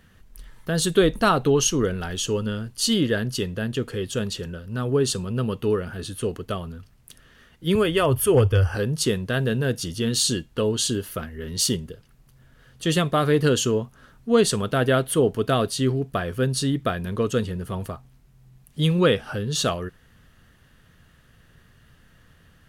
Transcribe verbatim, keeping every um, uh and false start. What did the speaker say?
但是对大多数人来说呢，既然简单就可以赚钱了，那为什么那么多人还是做不到呢？因为要做的很简单的那几件事都是反人性的。就像巴菲特说，为什么大家做不到几乎百分之一百能够赚钱的方法？因为很少人